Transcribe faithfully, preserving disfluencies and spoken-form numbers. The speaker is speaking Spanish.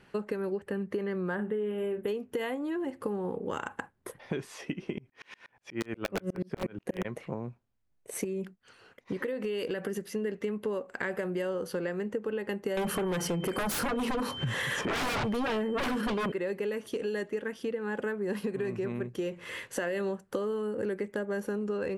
Los que me gustan tienen más de veinte años, es como, what? Sí, sí, la percepción del tiempo. Sí, yo creo que la percepción del tiempo ha cambiado solamente por la cantidad de información que consumimos hoy en día. No creo que la, la Tierra gire más rápido, yo creo uh-huh. que es porque sabemos todo lo que está pasando en